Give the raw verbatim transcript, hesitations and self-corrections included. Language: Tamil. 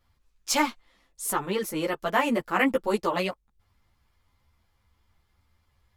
ச்சே, சமையல் செய்யறப்ப தான் இந்த கரண்ட் போய் தொலையும்.